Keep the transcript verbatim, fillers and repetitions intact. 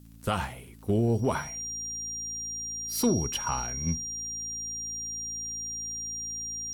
在郭外。宿产。